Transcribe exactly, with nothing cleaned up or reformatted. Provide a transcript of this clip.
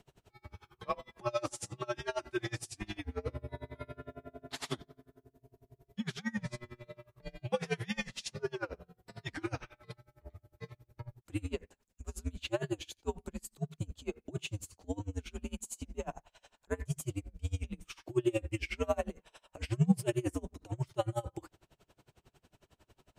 Опасная трясина. И жизнь моя вечная игра. Привет. Вы замечали, что преступники очень склонны жалеть себя? Родители били, в школе обижали, а жену зарезал, потому что она...